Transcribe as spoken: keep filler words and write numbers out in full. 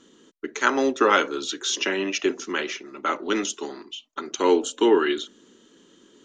The camel drivers exchanged information about windstorms and told stories.